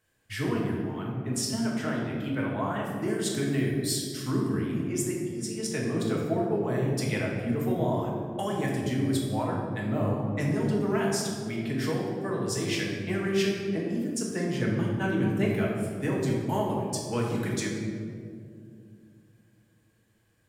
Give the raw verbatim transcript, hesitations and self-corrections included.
Join your one. Instead of trying to keep it alive, there's good news. TruGreen is the easiest and most affordable way to get a beautiful lawn. All you have to do is water and mow, and they'll do the rest. Weed control, fertilization, aeration, and even some things you might not even think of. They'll do all of it while you could do